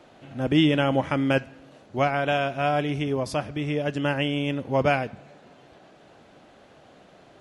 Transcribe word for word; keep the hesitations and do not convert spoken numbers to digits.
نبينا محمد وعلى آله وصحبه أجمعين، وبعد.